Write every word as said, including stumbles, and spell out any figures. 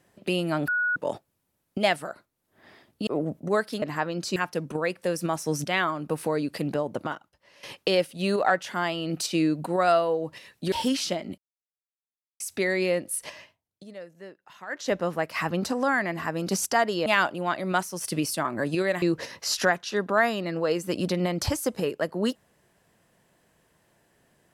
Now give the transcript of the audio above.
being uncomfortable. Never. You're working and having to have to break those muscles down before you can build them up. If you are trying to grow your patient experience, you know, the hardship of like having to learn and having to study out, and you want your muscles to be stronger. You're going to stretch your brain in ways that you didn't anticipate. Like we